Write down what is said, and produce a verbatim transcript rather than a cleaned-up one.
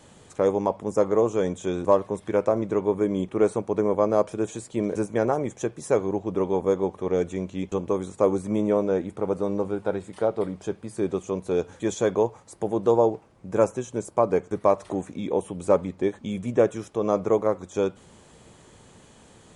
z krajową mapą zagrożeń, czy walką z piratami drogowymi, które są podejmowane, a przede wszystkim ze zmianami w przepisach ruchu drogowego, które dzięki rządowi zostały zmienione i wprowadzono nowy taryfikator i przepisy dotyczące pieszego, spowodował drastyczny spadek wypadków i osób zabitych i widać już to na drogach, że